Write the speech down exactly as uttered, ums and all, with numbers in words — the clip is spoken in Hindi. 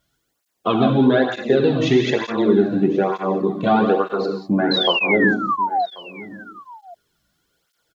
अगर वो मैच जीता तो अभिषेक शर्मा की वजह से जीता, क्या जबरदस्त मैच था।